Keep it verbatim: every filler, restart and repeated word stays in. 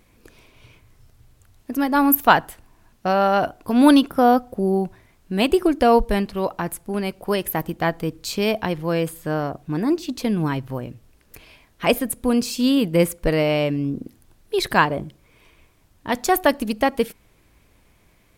Îți mai dau un sfat. Uh, comunică cu medicul tău pentru a-ți spune cu exactitate ce ai voie să mănânci și ce nu ai voie. Hai să-ți spun și despre mișcare. Această activitate